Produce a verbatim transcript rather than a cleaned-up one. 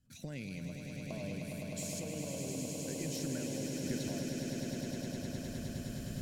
claim of solo instrumental guitar.